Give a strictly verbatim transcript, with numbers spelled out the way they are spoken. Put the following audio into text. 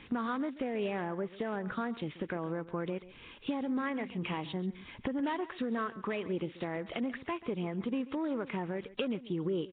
Mohamed Ferreira was still unconscious, the girl reported. He had a minor concussion, but the medics were not greatly disturbed and expected him to be fully recovered in a few weeks.